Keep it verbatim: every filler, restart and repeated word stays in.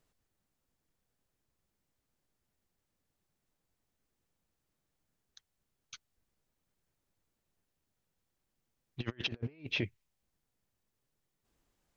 Divertidamente?